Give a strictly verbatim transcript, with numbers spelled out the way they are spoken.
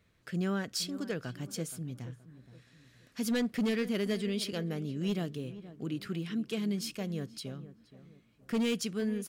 그녀와 친구들과 같이 했습니다. 하지만 그녀를 데려다주는 시간만이 유일하게 우리 둘이 함께하는 시간이었죠. 그녀의 집은